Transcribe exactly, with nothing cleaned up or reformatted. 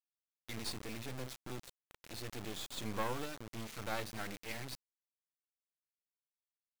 in de Sint-Elisabethsvloed zitten dus symbolen die verwijzen naar die ernst